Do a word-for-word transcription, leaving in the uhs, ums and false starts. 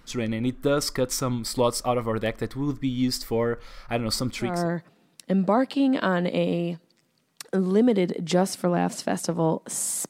terrain, and it does cut some slots out of our deck that would be used for, I don't know, some tricks. Are embarking on a limited Just for Laughs festival